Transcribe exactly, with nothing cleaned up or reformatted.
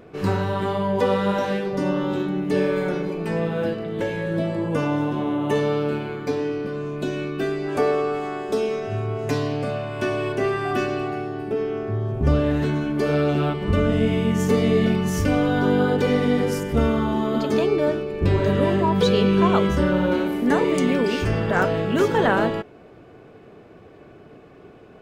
How I wonder what you are. When the blazing sun is gone. Rectangle, the room of shaped house. Now we use dark blue color.